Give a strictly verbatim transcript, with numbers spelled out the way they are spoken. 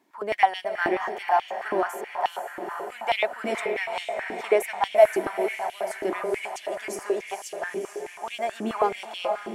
보내달라는 말을 하기가 부끄러웠습니다. 군대를 보내준다면 길에서 만날지도 모르는 원수들을 물리쳐 이길 수 있겠지만 우리는 이미 왕에게